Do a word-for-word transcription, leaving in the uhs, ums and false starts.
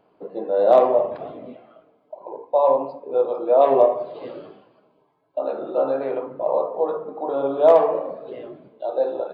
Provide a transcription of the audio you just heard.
Baginda ya Allah, பாவம் செய்தவர்கள் யா அல்லாஹ், அதெல்லாம் நிறைய பாவத்தோடு இருக்கக்கூடியவர்கள் யா அல்லாஹ், அதெல்லாம்